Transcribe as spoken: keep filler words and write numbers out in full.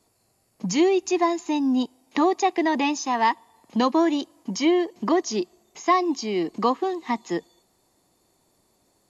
じゅういちばん線に到着の電車は上りじゅうごじさんじゅうごふん発。